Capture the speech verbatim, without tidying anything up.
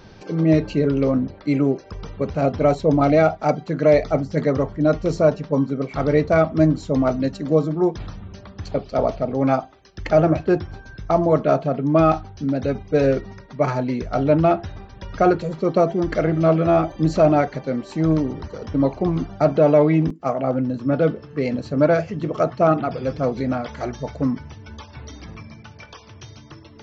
ቅሜት የለውን ኢሉ ወታደራ ሶማሊያ ኣብ ትግራይ ኣብ ዝተገብረ ኩናት ተሳቲፎም ዝብል ሓበሬታ መንግስቲ ሶማል ነፂጎ ዝብሉ ጸብጻባት ኣለውና ቃለ መሕትት ኣብ መወዳእታ ድማ መደብ ባህሊ ኣለና ካልኦት ሕቶታቱን ቀሪብና ኣለና ምሳና ከተምሲዩ ድመኩም ኣዳላዊን ኣቕራብን ዝመደብ በየነ ሰመረ ሕጂ ብቐጥታ ናብ ዕለታዊ ዜና ካልፈኩም